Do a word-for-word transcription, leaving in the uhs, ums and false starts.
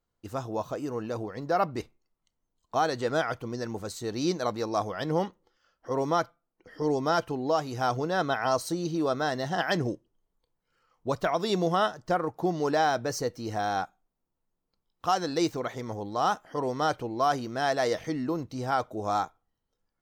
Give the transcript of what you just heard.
فهو خير له عند ربه. قال جماعة من المفسرين رضي الله عنهم: حرمات, حرمات الله هاهنا معاصيه وما نهى عنه، وتعظيمها ترك ملابستها. قال الليث رحمه الله: حرمات الله ما لا يحل انتهاكها،